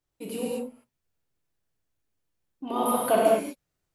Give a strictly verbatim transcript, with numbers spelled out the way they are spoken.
فيديو ما فكرت